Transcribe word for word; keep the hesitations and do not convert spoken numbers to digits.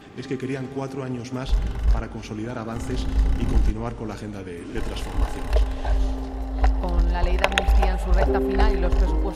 es que querían cuatro años más para consolidar avances y continuar con la agenda de, de transformaciones. Con la ley de amnistía en su recta final y los presupuestos